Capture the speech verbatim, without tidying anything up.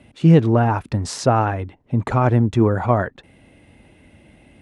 She had laughed and sighed and caught him to her heart.